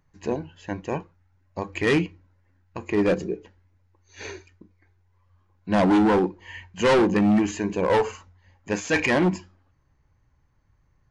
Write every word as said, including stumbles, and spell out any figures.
center, center. Okay, okay, that's good. Now we will draw the new center of the second